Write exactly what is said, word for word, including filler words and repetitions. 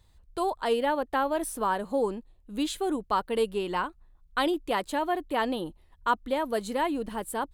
तो ऐरावतावर स्वार होऊन विश्वरूपाकडे गेला आणि त्याच्यावर त्याने आपल्या वज्रायुधाचा